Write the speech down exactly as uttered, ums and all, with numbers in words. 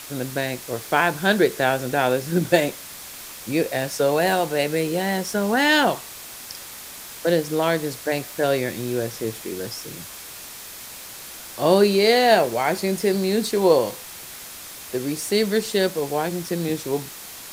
in the bank or five hundred thousand dollars in the bank, you S O L, baby. You S O L. What is largest bank failure in U S history? Let's see. Oh, yeah. Washington Mutual. The receivership of Washington Mutual